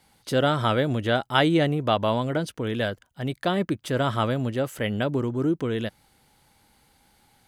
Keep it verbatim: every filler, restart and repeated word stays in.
पिक्चरां हांवें म्हज्या आई आनी बाबा वांगडाच पळयल्यांत आनी कांय पिक्चरां हांवें म्हज्या फ्रँडा बरोबरूय पळयल्यांत.